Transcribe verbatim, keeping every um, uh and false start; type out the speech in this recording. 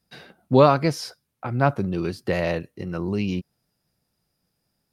Well, I guess I'm not the newest dad in the league.